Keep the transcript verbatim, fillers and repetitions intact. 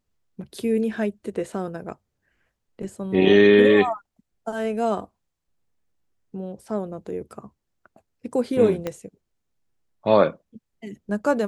まあ、急に入ってて、サウナが。で、そのフロええア帯がもうサウナというか、結構広いんー、ですよ。うん。はい。で中で